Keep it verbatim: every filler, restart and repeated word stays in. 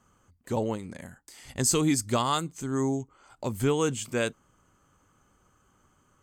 going there. And so he's gone through a village that